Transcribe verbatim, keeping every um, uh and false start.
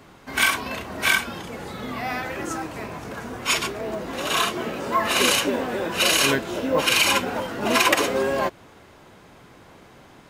Alex.